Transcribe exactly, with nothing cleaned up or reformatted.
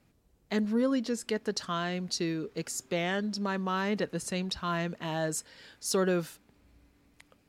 and really just get the time to expand my mind at the same time as sort of